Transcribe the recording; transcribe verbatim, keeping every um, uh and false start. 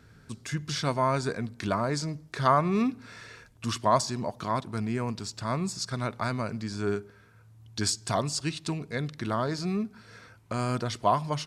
so typischerweise entgleisen kann. Du sprachst eben auch gerade über Nähe und Distanz. Es kann halt einmal in diese Distanzrichtung entgleisen. Äh, da sprachen wir schon